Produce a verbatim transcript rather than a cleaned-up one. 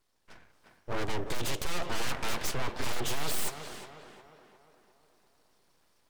whether digital or actual pages.